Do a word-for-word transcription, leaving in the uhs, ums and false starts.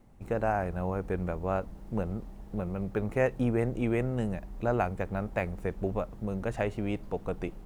ก็ได้นะว่าเป็นแบบว่าเหมือนเหมือนมันเป็นแค่อีเวนต์อีเวนต์หนึ่งอ่ะแล้วหลังจากนั้นแต่งเสร็จปุ๊บอ่ะมึงก็ใช้ชีวิตปกติ